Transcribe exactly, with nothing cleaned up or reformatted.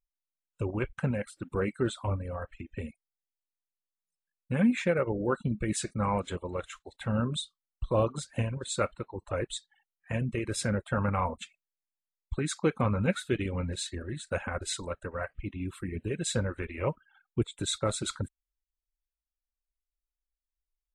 The whip connects the breakers on the R P P. Now you should have a working basic knowledge of electrical terms, plugs and receptacle types, and data center terminology. Please click on the next video in this series, the How to Select a Rack P D U for Your Data Center video, which discusses